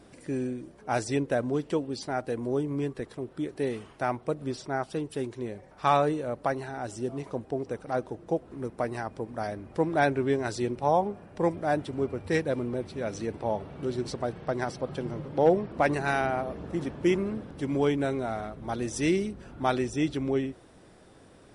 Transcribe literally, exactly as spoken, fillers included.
คืออาเซียนแต่มวยจุกวิสนาแต่มวยเมียนแต่ขนมเปียเตตามปัดวิสนาเส้นเส้นเนี่ยหายปัญหาอาเซียนนี่กำปงแต่กระไดกุกกุกหรือปัญหาพรมแดนพรมแดนระเวียงอาเซียนพ้องพรมแดนจมูกประเทศได้มันไม่ใช่อาเซียนพ้องโดยเฉพาะปัญหาสปอตเชนของบงปัญหาฟิลิปปินส์จมูกนังมาเลเซียมาเลเซียจมูก